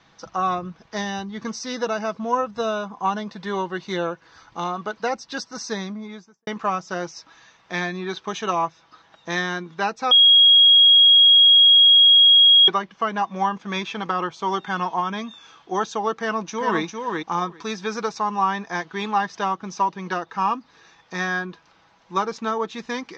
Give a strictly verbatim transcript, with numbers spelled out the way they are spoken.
Um, and you can see that I have more of the awning to do over here, um, but that's just the same. You use the same process and you just push it off, and that's how. If you'd like to find out more information about our solar panel awning or solar panel jewelry, panel jewelry um, please visit us online at green lifestyle consulting dot com and let us know what you think.